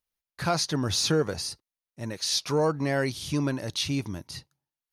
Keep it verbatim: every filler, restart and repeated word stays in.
customer service, and extraordinary human achievement.